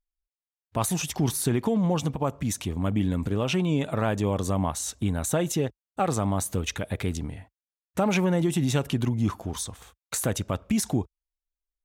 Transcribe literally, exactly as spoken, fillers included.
Послушать курс целиком можно по подписке в мобильном приложении «Радио Арзамас» и на сайте арзамас точка академи. Там же вы найдете десятки других курсов. Кстати, подписку